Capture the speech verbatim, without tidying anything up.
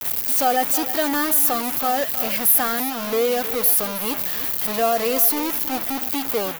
चलचित्रमा शङ्कर एहसान लोयको सङ्गीत र रेसु पुकुटीको